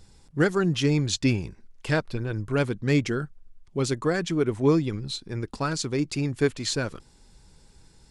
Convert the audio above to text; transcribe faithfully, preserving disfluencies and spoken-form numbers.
Reverend James Dean, Captain and Brevet Major, was a graduate of Williams in the class of eighteen fifty-seven.